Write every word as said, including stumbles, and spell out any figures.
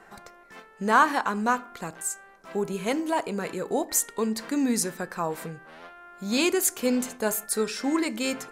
nahe am Marktplatz, wo die Händler immer ihr Obst und Gemüse verkaufen. Jedes Kind, das zur Schule geht